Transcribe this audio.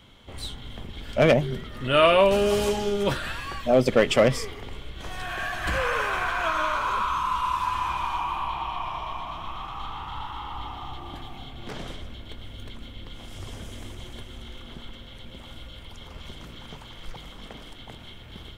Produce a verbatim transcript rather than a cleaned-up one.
Okay. No. That was a great choice.